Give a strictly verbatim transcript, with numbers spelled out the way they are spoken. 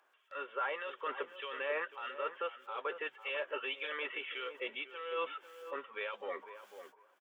Seines konzeptionellen Ansatzes arbeitet er regelmäßig für Editorials und Werbung.